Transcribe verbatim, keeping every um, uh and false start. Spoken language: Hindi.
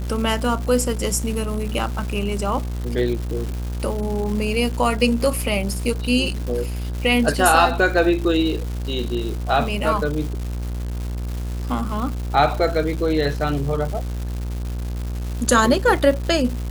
तो मैं तो आपको सजेस्ट नहीं करूँगी कि आप अकेले जाओ। बिल्कुल। तो मेरे अकॉर्डिंग तो फ्रेंड्स, क्योंकि फ्रेंड्स अच्छा आपका कभी कोई जी जी आपका कभी हाँ हाँ आपका कभी कोई ऐसा अनुभव रहा जाने का ट्रिप पे?